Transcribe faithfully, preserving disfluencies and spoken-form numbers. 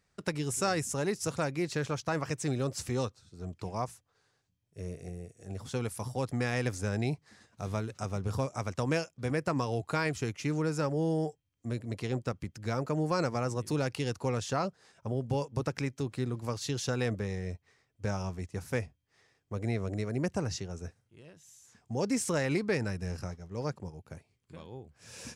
את הגרסה הישראלית, צריך להגיד שיש לה שתיים וחצי מיליון צפיות, שזה מטורף. אני חושב לפחות מאה אלף זה אני, אבל, אבל, בכל, אבל אתה אומר, באמת המרוקאים שהקשיבו לזה, אמרו, מכירים את הפתגם כמובן, אבל אז רצו להכיר את כל השאר, אמרו, בוא, בוא תקליטו כאילו כבר שיר שלם ב, בערבית, יפה. מגניב, מגניב, אני מת על השיר הזה. Yes. מאוד ישראלי בעיניי דרך אגב, לא רק מרוקאי. ברור.